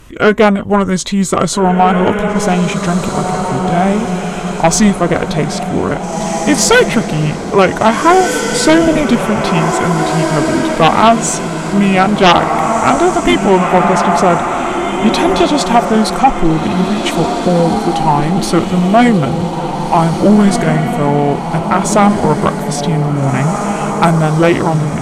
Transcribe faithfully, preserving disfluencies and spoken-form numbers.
again, one of those teas that I saw online, a lot of people saying you should drink it like every day. I'll see if I get a taste for it. It's so tricky, like, I have so many different teas in the tea cupboard, but as me and Jack, and other people on the podcast have said, you tend to just have those couple that you reach for all the time. So at the moment, I'm always going for an Assam or a breakfast tea in the morning, and then later on